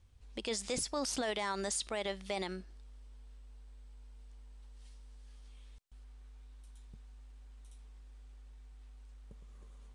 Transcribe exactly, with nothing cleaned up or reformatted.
because this will slow down the spread of venom.